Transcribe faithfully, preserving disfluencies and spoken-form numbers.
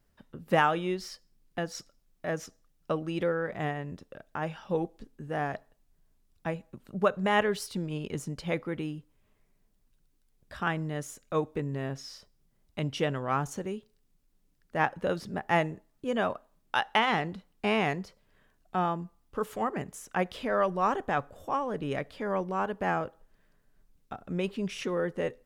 values as as a leader, and I hope that I what matters to me is integrity, kindness, openness, and generosity. That those and you know and and um, performance. I care a lot about quality. I care a lot about uh, making sure that